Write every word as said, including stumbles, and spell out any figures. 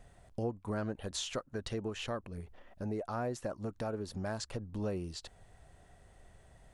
Old Grammont had struck the table sharply, and the eyes that looked out of his mask had blazed.